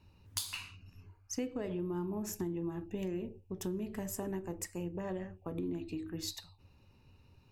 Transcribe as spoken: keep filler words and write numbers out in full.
Siku ya Jumamosi na Jumapili hutumika sana katika ibada kwa dini ya Kikristo.